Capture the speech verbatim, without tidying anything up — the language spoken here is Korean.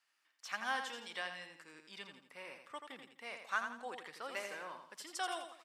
장하준이라는 그 이름 밑에 프로필 밑에 광고 이렇게 써 있어요. 네. 진짜로